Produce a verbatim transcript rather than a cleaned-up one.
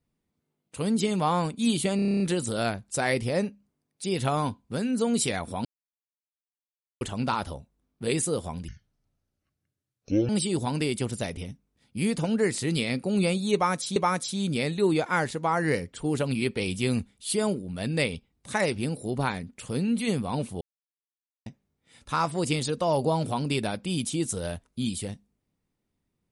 醇亲王奕宣之子载湉继承文宗显皇，成大统，为四皇帝。光绪皇帝就是载湉，于同治十年公元一八七八年六月二十八日出生于北京宣武门内太平湖畔纯郡王府。他父亲是道光皇帝的第七子奕宣。